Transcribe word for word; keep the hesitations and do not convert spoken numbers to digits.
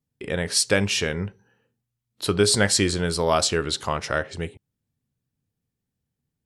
an extension. So this next season is the last year of his contract. He's making